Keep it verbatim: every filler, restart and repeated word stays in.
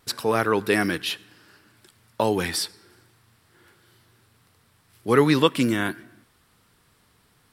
collateral damage. Always. What are we looking at?